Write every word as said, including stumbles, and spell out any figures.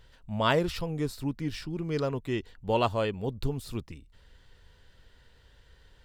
মায়ের সঙ্গে শ্রুতির সুর মেলানোকে বলা হয় মধ্যম শ্রুতি।